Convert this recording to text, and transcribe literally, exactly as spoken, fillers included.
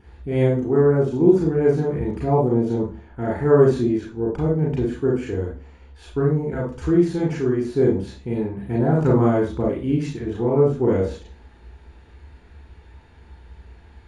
And whereas Lutheranism and Calvinism are heresies repugnant to Scripture, springing up three centuries since and anathematized by East as well as West,